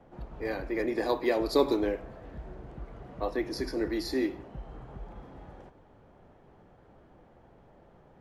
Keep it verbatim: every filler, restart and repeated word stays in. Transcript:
Yeah, I think I need to help you out with something there. I'll take the six hundred B C.